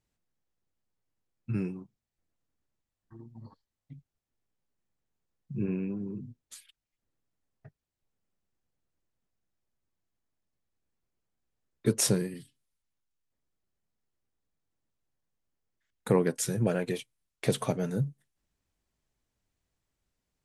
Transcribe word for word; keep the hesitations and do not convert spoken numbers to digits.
음, 음, 그치. 그러겠지. 만약에 계속 가면은.